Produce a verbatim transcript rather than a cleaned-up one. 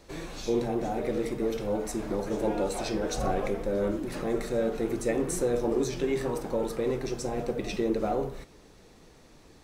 Und haben eigentlich in der ersten Halbzeit noch einen fantastischen Match gezeigt. Ich denke, die Effizienz kann man herausstreichen, was der Carlos Benecke schon gesagt hat, bei der stehenden Welle.